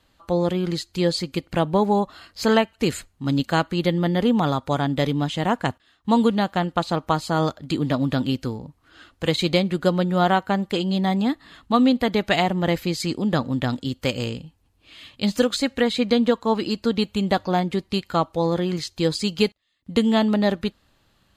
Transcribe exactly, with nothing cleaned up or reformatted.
Polri Listio Sigit Prabowo selektif menyikapi dan menerima laporan dari masyarakat menggunakan pasal-pasal di undang-undang itu. Presiden juga menyuarakan keinginannya meminta D P R merevisi Undang-Undang I T E. Instruksi Presiden Jokowi itu ditindaklanjuti Kapolri Listio Sigit dengan menerbit